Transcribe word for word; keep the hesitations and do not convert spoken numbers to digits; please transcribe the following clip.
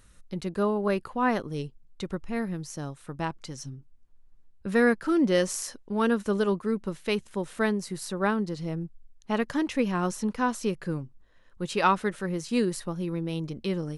and to go away quietly to prepare himself for baptism. Verecundus, one of the little group of faithful friends who surrounded him, had a country house in Cassiacum, which he offered for his use while he remained in Italy.